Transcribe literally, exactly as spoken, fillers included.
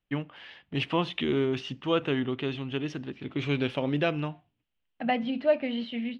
Lyon. Mais je pense que si toi, tu as eu l'occasion d'y aller, ça devait être quelque chose de formidable, non? Ah bah dis-toi que j'y suis juste